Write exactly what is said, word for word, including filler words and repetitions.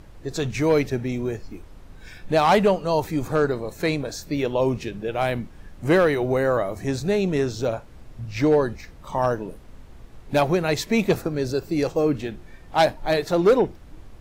It's a joy to be with you. Now, I don't know if you've heard of a famous theologian that I'm very aware of. His name is uh, George Carlin. Now, when I speak of him as a theologian, I, I, it's a little